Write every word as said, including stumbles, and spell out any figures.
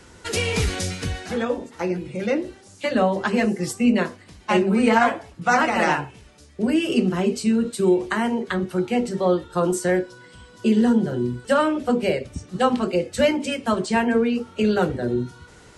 Hello, I am Helen. Hello, I am Cristina. And, and we, we are Baccarat. We invite you to an unforgettable concert in London. Don't forget, don't forget, twentieth of January in London.